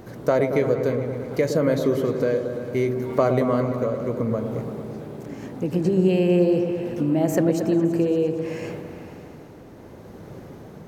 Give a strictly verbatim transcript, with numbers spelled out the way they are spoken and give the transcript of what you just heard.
तारिक वतन कैसा महसूस होता है एक पार्लियामान का रुकन बन के? देखिए जी, ये मैं समझती हूँ कि